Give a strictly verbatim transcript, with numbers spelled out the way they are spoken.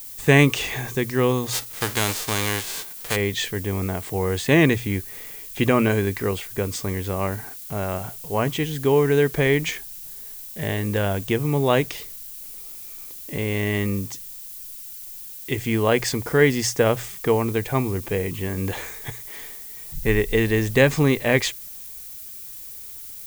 thank the Girls for Gunslingers page for doing that for us. And if you if you don't know who the Girls for Gunslingers are, uh, why don't you just go over to their page and uh, give them a like. And if you like some crazy stuff, go onto their Tumblr page. And it it is definitely X